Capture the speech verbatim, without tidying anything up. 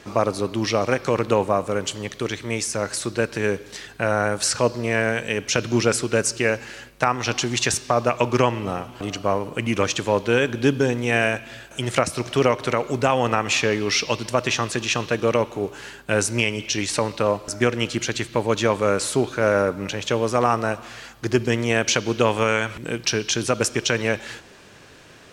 Bardzo duża, rekordowa wręcz w niektórych miejscach Sudety wschodnie, Przedgórze Sudeckie. Tam rzeczywiście spada ogromna liczba, ilość wody. Gdyby nie infrastruktura, którą udało nam się już od dwa tysiące dziesiątego roku zmienić, czyli są to zbiorniki przeciwpowodziowe, suche, częściowo zalane, gdyby nie przebudowy czy, czy zabezpieczenie